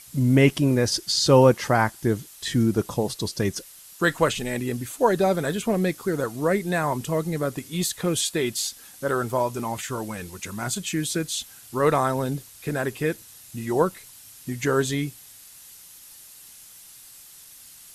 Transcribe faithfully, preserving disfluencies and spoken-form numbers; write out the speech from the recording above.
making this so attractive to the coastal states? Great question, Andy. And before I dive in, I just want to make clear that right now I'm talking about the East Coast states that are involved in offshore wind, which are Massachusetts, Rhode Island, Connecticut, New York, New Jersey,